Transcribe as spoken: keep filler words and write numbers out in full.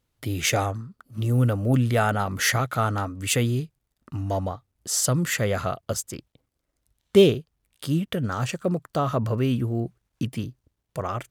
तेषां न्यूनमूल्यानां शाकानां विषये मम संशयः अस्ति। ते कीटनाशकमुक्ताः भवेयुः इति प्रार्थये।